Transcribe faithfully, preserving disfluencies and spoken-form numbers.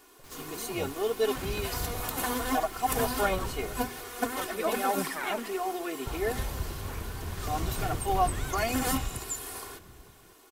So you can see a little bit of bees on a couple of frames here. Everything else is empty all the way to here. So I'm just going to pull out the frames.